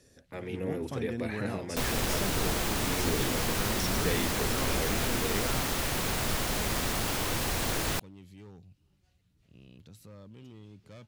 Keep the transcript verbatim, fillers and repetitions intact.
A mí no me gustaría para nada manejar kwenye vyoo. Sasa mimi